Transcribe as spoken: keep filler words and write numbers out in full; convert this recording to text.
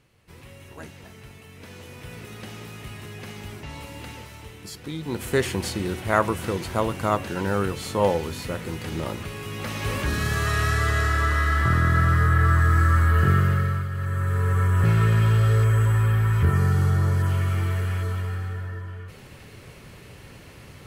Right back. The speed and efficiency of Haverfield's helicopter and aerial soul is second to none.